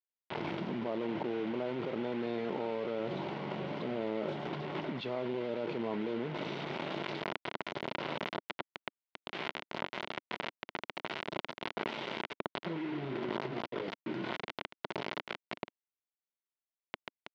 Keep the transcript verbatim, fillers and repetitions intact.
बालों को मुलायम करने में और झाग वगैरह के मामले में।